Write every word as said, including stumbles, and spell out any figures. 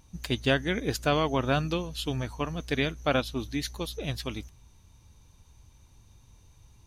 que Jagger estaba guardando su mejor material para sus discos en solitario.